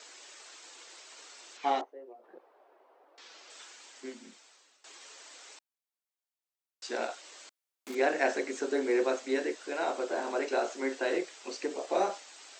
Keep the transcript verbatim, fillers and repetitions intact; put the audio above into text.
हाँ सही बात है। हम्म, अच्छा यार ऐसा किस्सा तो मेरे पास भी है। देख ना, पता है हमारे क्लासमेट था एक, उसके पापा